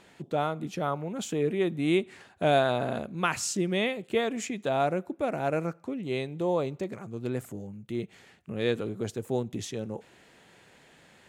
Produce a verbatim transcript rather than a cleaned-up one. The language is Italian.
diciamo una serie di eh, massime che è riuscita a recuperare raccogliendo e integrando delle fonti. Non è detto che queste fonti siano